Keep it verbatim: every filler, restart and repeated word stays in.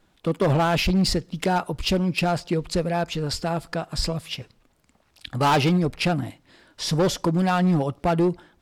Toto hlášení se týká občanů části obce Vrápče Zastávka a Slavče. Vážení občané, svoz komunálního odpadu